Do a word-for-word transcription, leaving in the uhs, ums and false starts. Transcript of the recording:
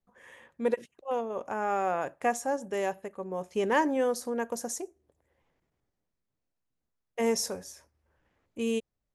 Me refiero a casas de hace como cien años o una cosa así. Eso es.